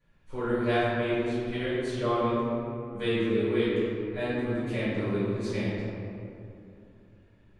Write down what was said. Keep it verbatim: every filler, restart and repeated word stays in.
Porter half made his appearance, yawning, vaguely awake, and with a candle in his hand.